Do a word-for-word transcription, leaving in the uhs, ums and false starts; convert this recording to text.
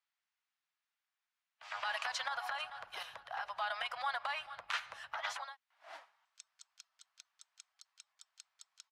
About to catch another fight? Yeah. The apple bottom make him wanna bite? I just wanna